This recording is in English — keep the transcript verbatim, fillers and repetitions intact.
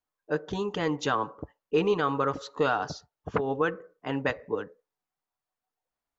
A king can jump any number of squares forward and backward.